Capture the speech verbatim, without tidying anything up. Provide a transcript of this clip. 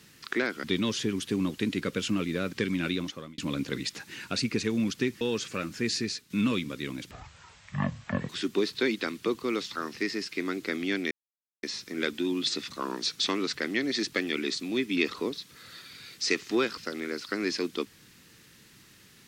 Claro. De no ser usted una auténtica personalidad, terminaríamos ahora mismo la entrevista. Así que, según usted, los franceses no invadieron España. Por supuesto, y tampoco los franceses queman camiones en la Dulce France. Son los camiones españoles muy viejos, se fuerzan en las grandes autopistas